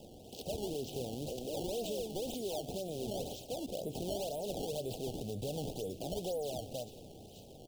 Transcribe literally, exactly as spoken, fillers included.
heavier things. And those are, those are your alternatives. But you know what? I want to show you how this works to demonstrate. I'm going to go around first.